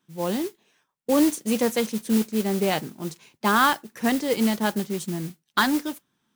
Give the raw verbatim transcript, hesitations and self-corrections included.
wollen und sie tatsächlich zu Mitgliedern werden. Und da könnte in der Tat natürlich ein Angriff